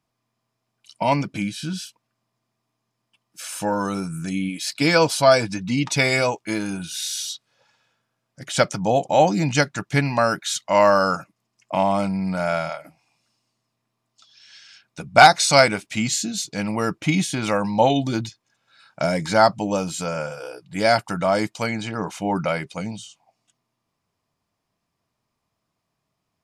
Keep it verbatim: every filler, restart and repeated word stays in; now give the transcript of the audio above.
on the pieces. For the scale size, the detail is acceptable. All the injector pin marks are on uh, the back side of pieces, and where pieces are molded, uh, example as uh, the after dive planes here, or forward dive planes.